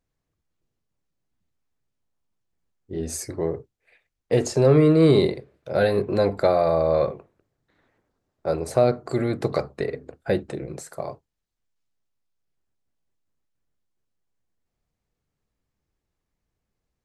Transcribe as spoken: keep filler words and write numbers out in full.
えー、すごい。え、ちなみに、あれ、なんか、あの、サークルとかって入ってるんですか？